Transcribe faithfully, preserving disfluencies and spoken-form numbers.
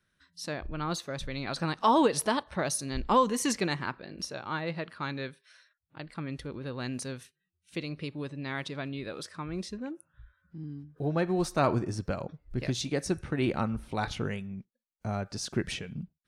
So when I was first reading it, I was kind of like, oh, it's that person, and oh, this is going to happen. So I had kind of, I'd come into it with a lens of fitting people with a narrative I knew that was coming to them. Mm. Well, maybe we'll start with Isabel, because yep. she gets a pretty unflattering uh, description